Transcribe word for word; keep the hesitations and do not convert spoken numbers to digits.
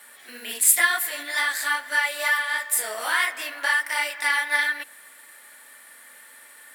מצטרפים לחוויה, צועדים בקייטנה.